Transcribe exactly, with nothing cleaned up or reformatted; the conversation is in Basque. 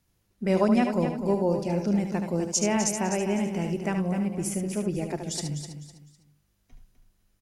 Begoñako gogo jardunetako etxea eztabaiden eta egitamuen epizentro bilakatu zen.